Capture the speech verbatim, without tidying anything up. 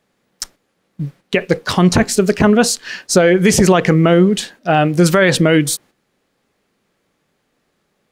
get the context of the canvas. So this is like a mode. Um, there's various modes